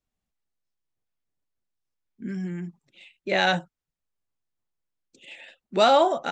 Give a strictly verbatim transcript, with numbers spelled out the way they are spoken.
Mhm. Yeah. Well,